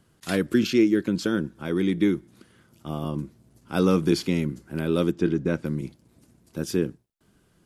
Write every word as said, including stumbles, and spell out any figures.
I appreciate your concern. I really do. Um, I love this game, and I love it to the death of me. That's it.